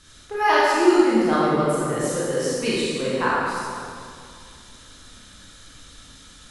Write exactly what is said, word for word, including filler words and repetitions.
Perhaps you can tell me what's amiss with this beastly house.